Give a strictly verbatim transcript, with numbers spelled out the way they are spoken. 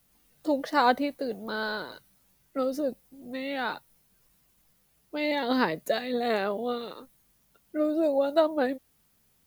ทุกเช้าที่ตื่นมา รู้สึกไม่อยาก ไม่อยากหายใจแล้วอะ รู้สึกว่าทำไม